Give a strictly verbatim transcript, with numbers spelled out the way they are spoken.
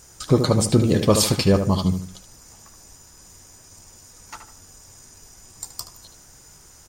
So kannst du nie etwas verkehrt machen.